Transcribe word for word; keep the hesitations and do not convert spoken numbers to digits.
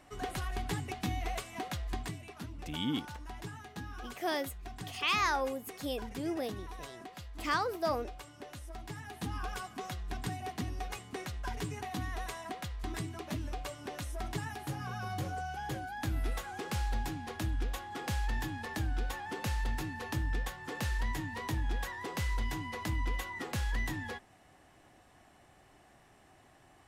Deep. Because cows can't do anything. Cows don't.